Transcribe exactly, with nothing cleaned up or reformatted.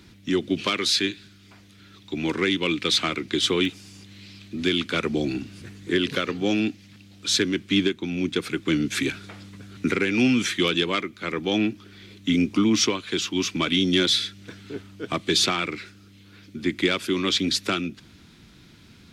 y ocuparse, como rey Baltasar que soy, del carbón. El carbón se me pide con mucha frecuencia. Renuncio a llevar carbón incluso a Jesús Mariñas, a pesar de que hace unos instantes